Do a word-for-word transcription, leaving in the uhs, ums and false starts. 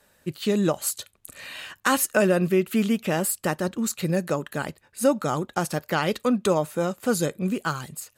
Itje lost. As öllern wild wie Likas, dat dat us Kinder gaut geit. So gaut as dat geit und Dorfer versöcken wie eins.